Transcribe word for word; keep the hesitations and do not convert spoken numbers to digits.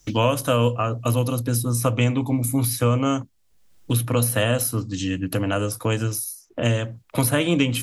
gosta a- as outras pessoas sabendo como funciona os processos de determinadas coisas, é, conseguem